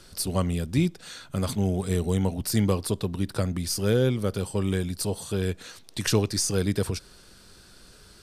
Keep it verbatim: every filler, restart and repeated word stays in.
בצורה מיידית. אנחנו רואים ערוצים בארצות הברית כאן בישראל, ואתה יכול לצרוך תקשורת ישראלית איפה ש...